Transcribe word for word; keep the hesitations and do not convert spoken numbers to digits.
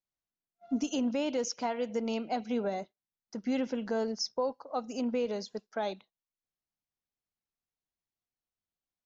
The invaders carried the name everywhere; the beautiful girl spoke of the invaders with pride.